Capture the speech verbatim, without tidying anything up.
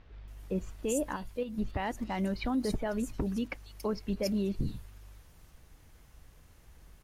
Este a fait disparaître la notion de service public hospitalier.